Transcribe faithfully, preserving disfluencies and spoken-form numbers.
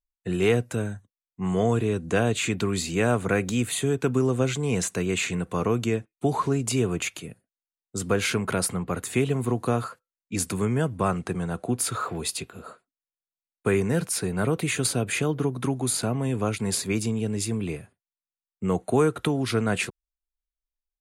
Лето, море, дачи, друзья, враги — все это было важнее стоящей на пороге пухлой девочки с большим красным портфелем в руках и с двумя бантами на куцых хвостиках. По инерции народ еще сообщал друг другу самые важные сведения на земле, но кое-кто уже начал